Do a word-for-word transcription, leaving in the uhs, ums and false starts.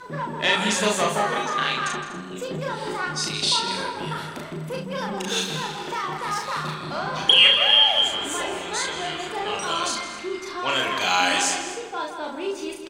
And he still sells it at night. See shit. One of the guys.